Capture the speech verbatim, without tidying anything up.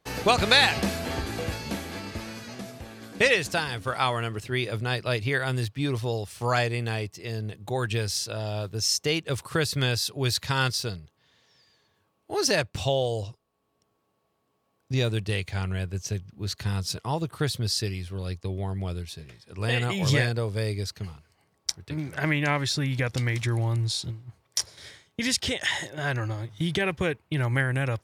Welcome back. It is time for hour number three of Nightlight here on this beautiful Friday night in gorgeous, uh, the state of Christmas, Wisconsin. What was that poll the other day, Conrad, that said Wisconsin? All the Christmas cities were like the warm weather cities. Atlanta, uh, yeah. Orlando, Vegas. Come on. Ridiculous. I mean, obviously you got the major ones. And you just can't, I don't know. You got to put, you know, Marinette up